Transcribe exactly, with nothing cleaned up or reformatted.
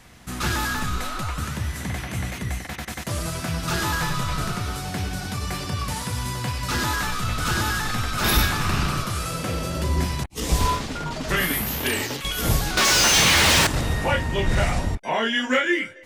Training stage. Fight locale. Are you ready?